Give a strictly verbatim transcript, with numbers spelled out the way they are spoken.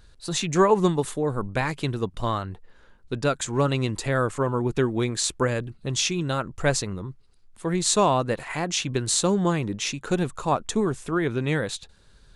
So she drove them before her back into the pond, the ducks running in terror from her with their wings spread, and she not pressing them, for he saw that had she been so minded she could have caught two or three of the nearest.